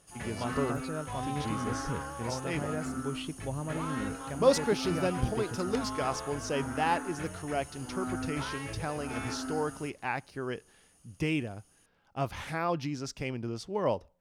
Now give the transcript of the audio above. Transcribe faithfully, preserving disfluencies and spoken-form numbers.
Most Christians then point to Luke's gospel and say that is the correct interpretation, telling of historically accurate data of how Jesus came into this world.